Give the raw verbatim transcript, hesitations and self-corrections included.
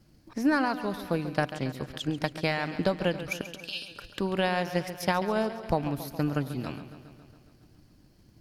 znalazło swoich darczyńców, czyli takie dobre duszyczki, które zechciały pomóc tym rodzinom.